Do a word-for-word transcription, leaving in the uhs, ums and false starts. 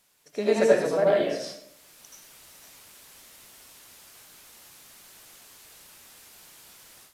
¿Qué es esas varias?